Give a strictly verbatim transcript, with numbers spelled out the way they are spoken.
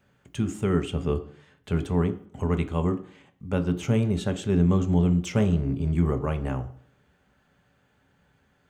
two-thirds of the territory already covered, but the train is actually the most modern train in Europe right now.